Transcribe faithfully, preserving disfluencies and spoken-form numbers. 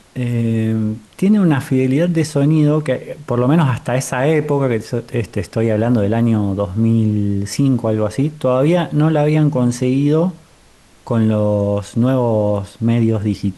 Eh, tiene una fidelidad de sonido que, por lo menos hasta esa época, que so- este, estoy hablando del año dos mil cinco, algo así, todavía no la habían conseguido con los nuevos medios digitales.